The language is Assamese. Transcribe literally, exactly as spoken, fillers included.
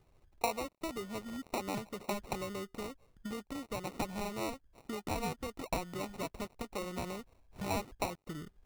অৱশ্যে দুহেজাৰ চনৰ শেষৰ ফাললৈকে ব্ৰিটিছ জনসাধাৰণৰ স্নুকাৰৰ প্ৰতি আগ্ৰহ যথেষ্ট পৰিমাণে হ্ৰাস পাইছিল।